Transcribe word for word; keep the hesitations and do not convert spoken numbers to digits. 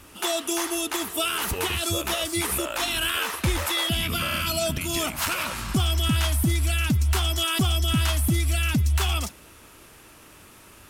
Todo mundo faz, quero ver me superar e te levar à loucura. Ha, toma esse grave, toma, toma esse grave, toma.